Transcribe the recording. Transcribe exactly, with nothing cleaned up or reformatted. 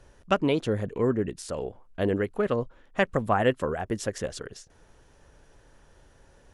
But nature had ordered it so, and in requital had provided for rapid successors.